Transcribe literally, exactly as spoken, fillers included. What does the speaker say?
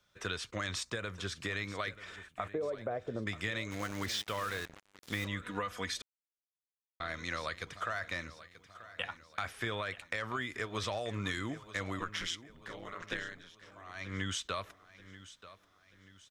to this point instead of just getting like I feel like back in the beginning when we started, me and you roughly started time, you know, like at the Kraken. Yeah. I feel like every it was all new and we were just going up there and just trying new stuff.